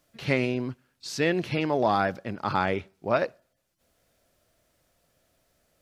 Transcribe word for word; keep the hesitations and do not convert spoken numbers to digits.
came, sin came alive, and I, what?